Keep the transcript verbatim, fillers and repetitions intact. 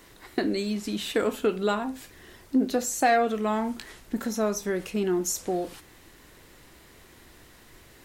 an easy, sheltered life and just sailed along because I was very keen on sport.